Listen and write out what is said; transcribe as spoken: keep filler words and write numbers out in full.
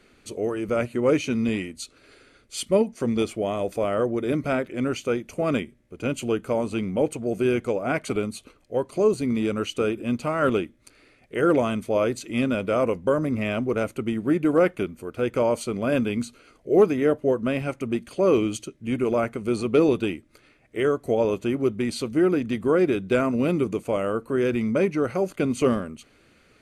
or evacuation needs. Smoke from this wildfire would impact Interstate twenty, potentially causing multiple vehicle accidents or closing the interstate entirely. Airline flights in and out of Birmingham would have to be redirected for takeoffs and landings, or the airport may have to be closed due to lack of visibility. Air quality would be severely degraded downwind of the fire, creating major health concerns.